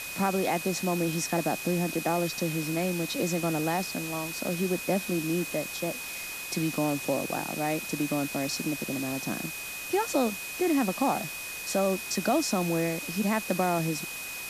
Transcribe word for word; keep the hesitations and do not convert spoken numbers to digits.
probably at this moment he's got about three hundred dollars to his name, which isn't going to last him long. So he would definitely need that check to be going for a while, right? To be going for a significant amount of time. He also didn't have a car. So to go somewhere, he'd have to borrow his